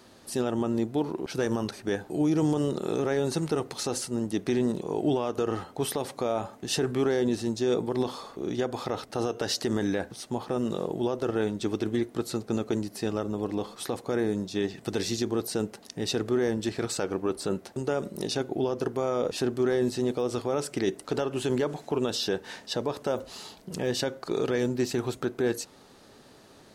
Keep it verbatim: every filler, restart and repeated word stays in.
Синарманный бур шыдаймандықбе. Уйрымын район сымтырық пықсасынынде берін Уладыр, Куславка, Шербю районезінде бұрлық ябықырақ таза таштемелі. Смахран Уладыр районде выдырбелік проценткіні кондицияларны бұрлық. Куславка районде выдыржиде процент, Шербю районде хирықсагыр процент. Онда шак Уладырба Шербю районезіне қалазақ варас келет. Кадар дузем ябық күрнашы. Шабақта шак районде сельхозпредприятие